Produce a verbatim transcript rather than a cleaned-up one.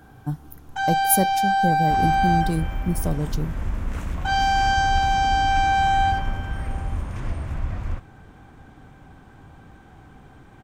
et cetera hero in Hindu mythology.